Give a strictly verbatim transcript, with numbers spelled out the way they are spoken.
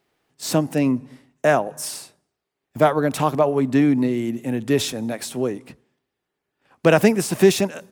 something else. In fact, we're going to talk about what we do need in addition next week. But I think the sufficient